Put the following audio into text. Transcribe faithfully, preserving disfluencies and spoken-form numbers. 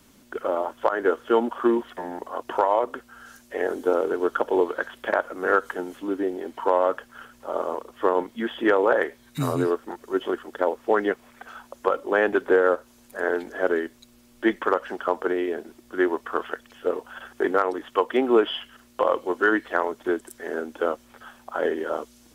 uh, find a film crew from uh, Prague, and uh, there were a couple of expat Americans living in Prague uh, from U C L A. Mm-hmm. Uh, they were from, originally from California, but landed there and had a big production company, and they were perfect. So they not only spoke English, but were very talented, and uh, I uh,